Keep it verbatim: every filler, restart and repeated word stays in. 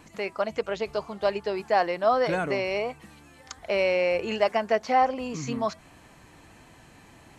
este, con este proyecto junto a Lito Vitale, ¿no? De, claro. de eh, Hilda Canta Charlie, hicimos... Uh-huh.